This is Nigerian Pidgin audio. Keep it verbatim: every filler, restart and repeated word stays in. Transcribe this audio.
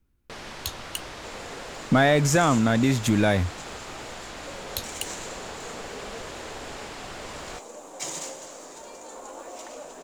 My exam na this July.